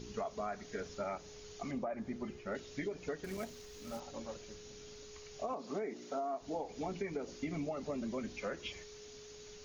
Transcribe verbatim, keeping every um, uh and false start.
drop by because uh, I'm inviting people to church. Do you go to church anyway? No, I don't go to church. Oh, great. Uh, well, one thing that's even more important than going to church